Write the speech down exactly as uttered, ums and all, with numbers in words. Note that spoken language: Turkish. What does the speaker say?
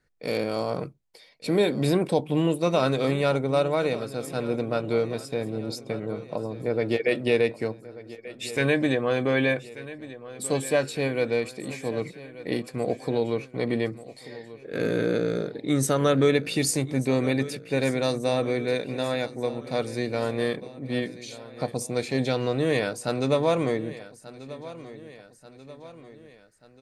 Ee, Şimdi bizim toplumumuzda da hani ön yargılar var ya, mesela sen dedin ben dövme sevmiyorum, istemiyorum falan ya da gere gerek yok. İşte ne bileyim hani böyle sosyal çevrede işte iş olur, eğitimi, okul olur, ne bileyim. Ee, insanlar böyle piercingli dövmeli tiplere biraz daha böyle ne ayakla bu tarzıyla hani bir ş- kafasında şey canlanıyor ya. Sende de var mı öyle?